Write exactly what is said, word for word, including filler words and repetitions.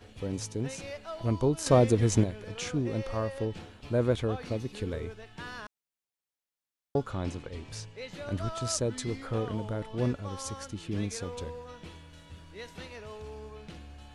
For instance, and on both sides of his neck a true and powerful levator claviculae, all kinds of apes, and which is said to occur in about one out of sixty human subjects.